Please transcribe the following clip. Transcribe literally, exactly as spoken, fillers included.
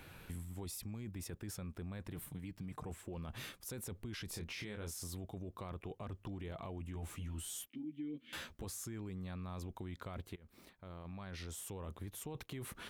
восьми-десяти сантиметрів від мікрофона. Все це пишеться через звукову карту Arturia Audio Fuse Studio. Посилення на звуковій карті майже сорок відсотків.